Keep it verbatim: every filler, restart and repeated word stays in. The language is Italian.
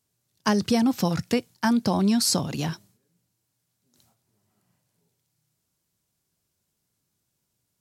Al pianoforte Antonio Soria.